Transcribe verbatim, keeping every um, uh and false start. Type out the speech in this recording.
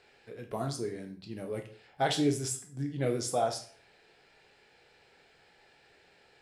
at Barnsley. And, you know, like actually is this, you know, this last